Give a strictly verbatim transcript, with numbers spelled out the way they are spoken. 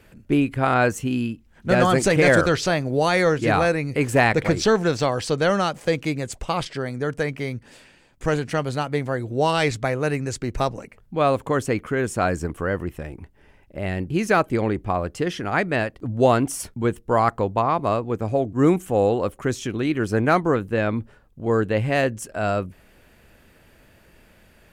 because he no, doesn't no, I'm saying care. That's what they're saying. Why are yeah, he letting exactly. the conservatives are? So they're not thinking it's posturing. They're thinking President Trump is not being very wise by letting this be public. Well, of course, they criticize him for everything. And he's not the only politician. I met once with Barack Obama with a whole room full of Christian leaders. A number of them were the heads of